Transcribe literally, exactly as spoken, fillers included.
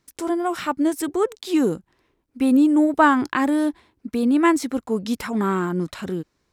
रेस्टुरेन्टाव हाबनो जोबोद गियो। बेनि न' बां आरो बेनि मानसिफोरखौ गिथावना नुथारो।